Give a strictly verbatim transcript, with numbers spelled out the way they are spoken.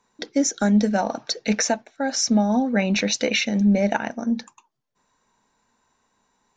The island is undeveloped, except for a small ranger station mid-island.